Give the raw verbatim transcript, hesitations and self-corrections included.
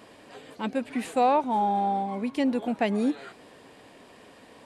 un peu plus fort en week-end de compagnie.